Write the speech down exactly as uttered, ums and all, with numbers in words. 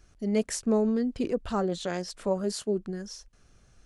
The next moment he apologized for his rudeness.